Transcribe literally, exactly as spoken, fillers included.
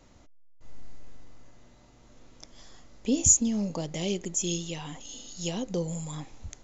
песня угадай где я я дома